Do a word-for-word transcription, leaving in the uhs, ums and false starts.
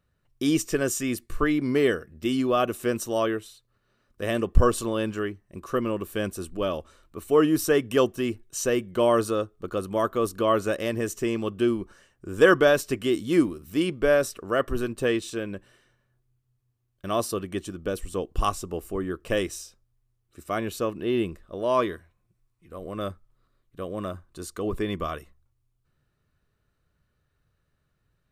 East Tennessee's premier D U I defense lawyers. They handle personal injury and criminal defense as well. Before you say guilty, say Garza, because Marcos Garza and his team will do their best to get you the best representation and also to get you the best result possible for your case. If you find yourself needing a lawyer, you don't want to you don't want to just go with anybody.